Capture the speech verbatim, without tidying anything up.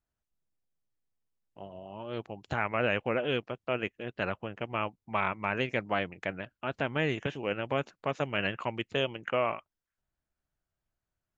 อ๋อเออผมถามมาหลายคนแล้วเออตอนเด็กเออแต่ละคนก็มามามาเล่นกันไวเหมือนกันนะอ๋อแต่ไม่ก็ถูกแล้วนะเพราะเพราะสมัยนั้นคอมพิวเตอร์มันก็